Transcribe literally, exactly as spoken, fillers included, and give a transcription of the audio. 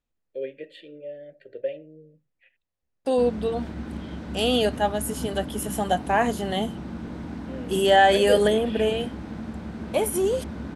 Oi, gatinha, tudo bem? Tudo. Hein, eu tava assistindo aqui Sessão da Tarde, né? Hum, E aí ainda eu existe? lembrei. Existe.